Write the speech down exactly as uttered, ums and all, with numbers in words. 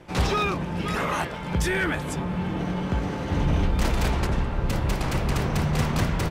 God damn it!